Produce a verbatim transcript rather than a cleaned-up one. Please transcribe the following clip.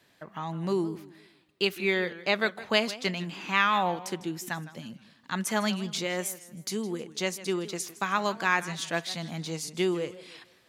a wrong move. If you're ever questioning how to do something, I'm telling you, just do it. Just do it. Just follow God's instruction and just do it.